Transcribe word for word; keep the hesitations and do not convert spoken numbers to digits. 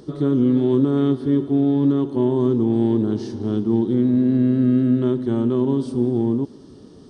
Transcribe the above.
المنافقون قالوا نشهد إنك لرسول